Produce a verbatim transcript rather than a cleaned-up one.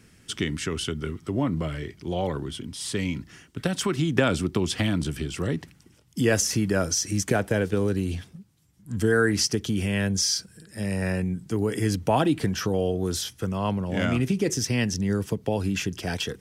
This game show said the, the one by Lawler was insane. But that's what he does with those hands of his, right? Yes, he does. He's got that ability. Very sticky hands. And the way his body control was phenomenal. Yeah. I mean, if he gets his hands near a football, he should catch it.